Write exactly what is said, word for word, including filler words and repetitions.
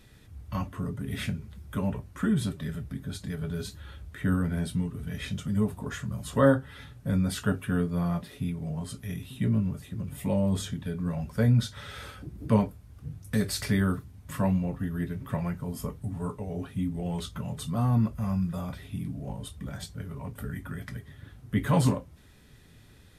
approbation. God approves of David because David is pure in his motivations. We know, of course, from elsewhere in the scripture that he was a human with human flaws who did wrong things, but it's clear from what we read in Chronicles that overall he was God's man and that he was blessed by God very greatly because of it.